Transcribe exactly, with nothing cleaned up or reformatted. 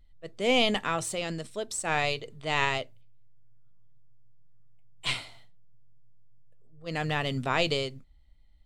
But then I'll say on the flip side that when I'm not invited,